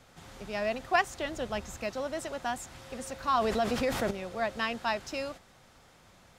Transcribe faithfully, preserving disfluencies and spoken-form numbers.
If you have any questions or would like to schedule a visit with us, give us a call. We'd love to hear from you. We're at nine five two